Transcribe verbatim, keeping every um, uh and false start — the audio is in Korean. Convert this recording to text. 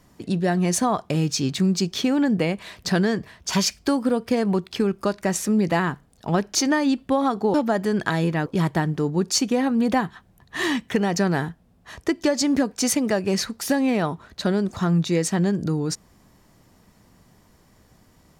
입양해서 애지중지 키우는데 저는 자식도 그렇게 못 키울 것 같습니다. 어찌나 이뻐하고 받은 아이라고 야단도 못 치게 합니다. 그나저나 뜯겨진 벽지 생각에 속상해요. 저는 광주에 사는 노